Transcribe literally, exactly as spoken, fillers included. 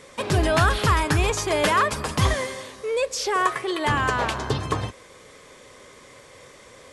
ناكل وحنشرب نتشخلع.